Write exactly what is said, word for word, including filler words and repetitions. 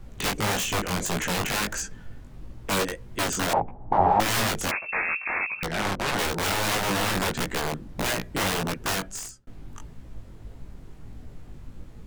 taking a shit on some train tracks, but it's like, wow, it's like, I don't do it. Why do I ever want to go take a wet, you know, like that's